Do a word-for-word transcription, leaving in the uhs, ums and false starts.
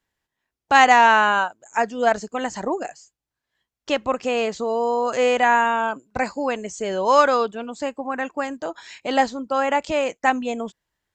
para ayudarse con las arrugas, que porque eso era rejuvenecedor o yo no sé cómo era el cuento. El asunto era que también